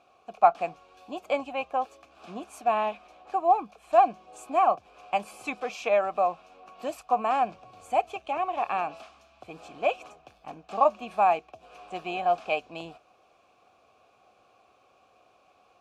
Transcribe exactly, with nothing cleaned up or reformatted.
te pakken. Niet ingewikkeld, niet zwaar, gewoon fun, snel en super shareable. Dus kom aan, zet je camera aan, vind je licht en drop die vibe. De wereld kijkt mee.